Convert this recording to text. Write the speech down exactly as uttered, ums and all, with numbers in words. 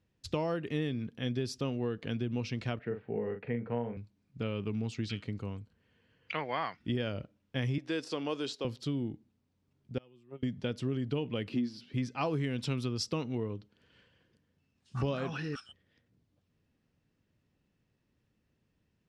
starred in and did stunt work and did motion capture for King Kong, the the most recent King Kong. Oh wow! Yeah, and he did some other stuff too. That was really that's really dope. Like he's he's out here in terms of the stunt world. But